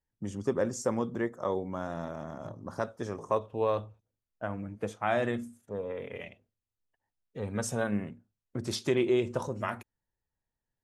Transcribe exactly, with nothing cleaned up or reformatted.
مش بتبقى لسه مدرك او ما ما خدتش الخطوة، او ما انتش عارف آه، آه، مثلا بتشتري ايه، تاخد معاك